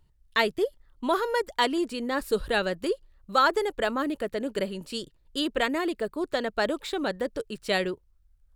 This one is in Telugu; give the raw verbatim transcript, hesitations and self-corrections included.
అయితే, మొహమ్మద్ అలీ జిన్నా సుహ్రావర్ది, వాదన ప్రామాణికతను గ్రహించి, ఈ ప్రణాళికకు తన పరోక్ష మద్దతు ఇచ్చాడు.